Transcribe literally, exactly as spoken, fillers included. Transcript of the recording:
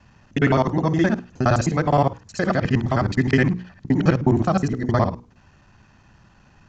Điều đó cũng có nghĩa là Singapore sẽ phải tìm khoản chứng kiến những đợt bùng phát dịch bệnh bạo.